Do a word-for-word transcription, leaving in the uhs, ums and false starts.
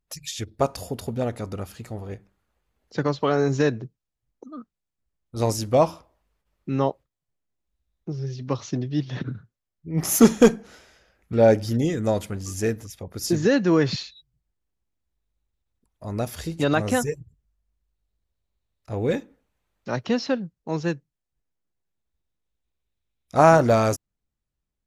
Tu sais que j'ai pas trop trop bien la carte de l'Afrique en vrai. Ça commence par un Z. Zanzibar? Non, Zanzibar, c'est une ville. La Guinée? Non, tu m'as dit Z, c'est pas possible. Z, wesh. En Il y Afrique, en a un qu'un. Z. Ah ouais? Il y en a qu'un seul en Z. Ah, la